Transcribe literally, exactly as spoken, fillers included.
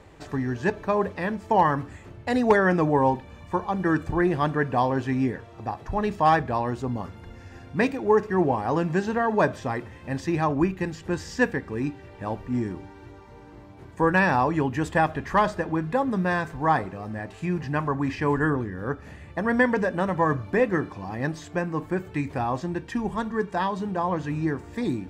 for your zip code and farm anywhere in the world for under three hundred dollars a year, about twenty-five dollars a month. Make it worth your while and visit our website and see how we can specifically help you. For now, you'll just have to trust that we've done the math right on that huge number we showed earlier, and remember that none of our bigger clients spend the fifty thousand to two hundred thousand dollars a year fee